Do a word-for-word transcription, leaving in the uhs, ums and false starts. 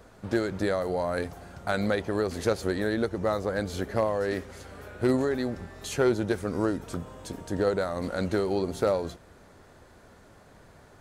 Do it D I Y and make a real success of it. You know, you look at bands like Enter Shikari, who really chose a different route to, to, to go down and do it all themselves.